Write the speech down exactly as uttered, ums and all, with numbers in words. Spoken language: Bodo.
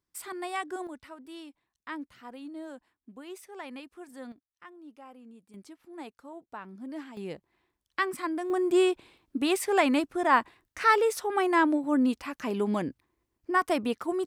साननाया गोमोथाव दि आं थारैनो बै सोलायनायफोरजों आंनि गारिनि दिन्थिफुंनायखौ बांहोनो हायो। आं सानदोंमोन दि बे सोलायनायफोरा खालि समायना महरनि थाखायल'मोन, नाथाय बेखौ मिथिना